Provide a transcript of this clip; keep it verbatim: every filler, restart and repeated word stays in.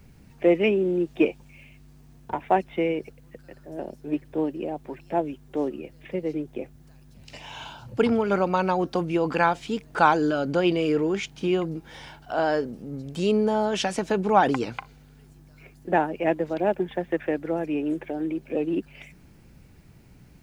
pe Reiniche, a face uh, victorie, a purta victorie, Fereniche. Primul roman autobiografic al Doinei Ruști uh, din șase februarie. Da, e adevărat, în șase februarie intră în librării